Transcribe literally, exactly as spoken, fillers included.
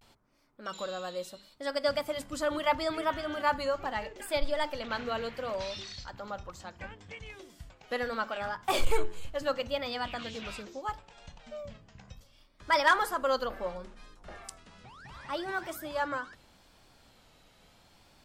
No me acordaba de eso. Eso que tengo que hacer es pulsar muy rápido, muy rápido, muy rápido para ser yo la que le mando al otro a tomar por saco. Pero no me acordaba. Es lo que tiene llevar tanto tiempo sin jugar. Vale, vamos a por otro juego. Hay uno que se llama